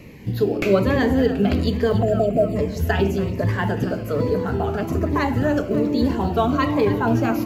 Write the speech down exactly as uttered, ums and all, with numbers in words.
做的。我真的是每一个包包都可以塞进一个它的这个折叠环保袋，这个袋子真的是无敌好装，它可以放下